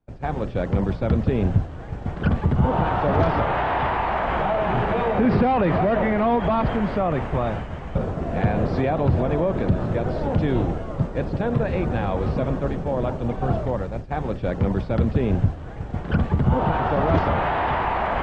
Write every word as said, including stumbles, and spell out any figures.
Havlicek, number seventeen. So Russell. Two Celtics working an old Boston Celtics play. And Seattle's Lenny Wilkins gets two. It's ten to eight now with seven thirty-four left in the first quarter. That's Havlicek, number seventeen. So Russell.